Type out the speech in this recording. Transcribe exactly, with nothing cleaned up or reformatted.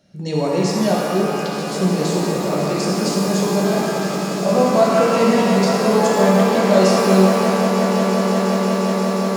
नेवाड़ा, इसमें आपको शून्य सौ होता है, देख सकते शून्य सौ होता है। अब हम बात करते हैं